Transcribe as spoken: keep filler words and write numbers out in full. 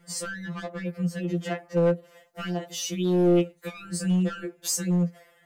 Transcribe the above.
so heartbroken, so dejected, that she goes and mopes and